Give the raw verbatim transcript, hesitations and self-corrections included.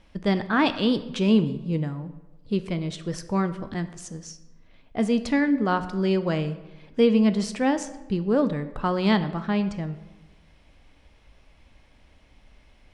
But then I ain't Jamie, you know," he finished with scornful emphasis, as he turned loftily away, leaving a distressed, bewildered Pollyanna behind him.